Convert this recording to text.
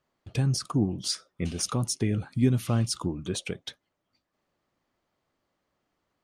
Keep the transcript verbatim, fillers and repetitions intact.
Attends schools in the Scottsdale Unified School District.